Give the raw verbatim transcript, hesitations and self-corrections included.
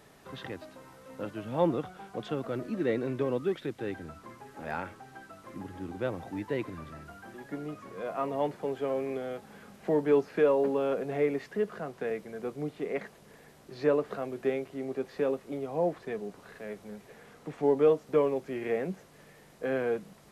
geschetst. Dat is dus handig, want zo kan iedereen een Donald Duck strip tekenen. Nou ja, je moet natuurlijk wel een goede tekenaar zijn. Je kunt niet uh, aan de hand van zo'n uh, voorbeeldvel uh, een hele strip gaan tekenen. Dat moet je echt zelf gaan bedenken. Je moet het zelf in je hoofd hebben op een gegeven moment. Bijvoorbeeld Donald die rent. Uh,